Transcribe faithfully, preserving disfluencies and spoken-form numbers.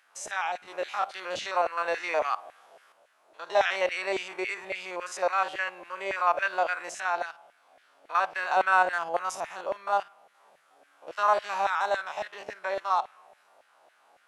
الساعة بالحق بشيرا ونذيرا وداعيا إليه بإذنه وسراجا منيرا بلغ الرسالة وأدى الأمانة ونصح الأمة وتركها على محجة بيضاء